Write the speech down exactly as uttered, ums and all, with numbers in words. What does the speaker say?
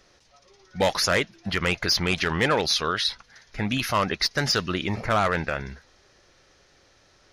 Bauxite, Jamaica's major mineral source, can be found extensively in Clarendon.